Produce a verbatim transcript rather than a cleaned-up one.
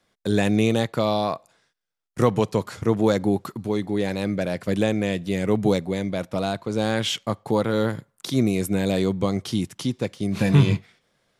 lennének a robotok, roboegók bolygóján emberek, vagy lenne egy ilyen roboegó ember találkozás, akkor ki nézne le jobban kit? Ki tekinteni